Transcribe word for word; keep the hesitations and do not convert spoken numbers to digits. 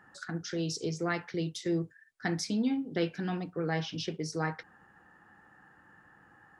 countries is likely to continue. The economic relationship is likely